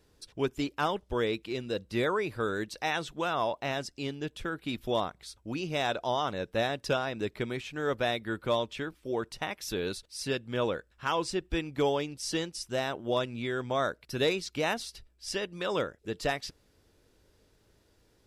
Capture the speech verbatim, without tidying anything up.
with the outbreak in the dairy herds as well as in the turkey flocks. We had on at that time the Commissioner of Agriculture for Texas, Sid Miller. How's it been going since that one-year mark? Today's guest, Sid Miller, the Texas